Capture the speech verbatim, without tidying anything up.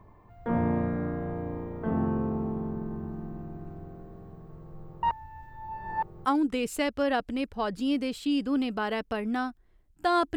अ'ऊं देस्सै पर अपने फौजियें दे श्हीद होने बारै पढ़नां तां